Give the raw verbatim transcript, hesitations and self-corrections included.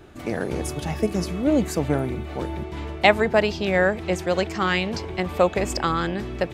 areas, which I think is really so very important. Everybody here is really kind and focused on the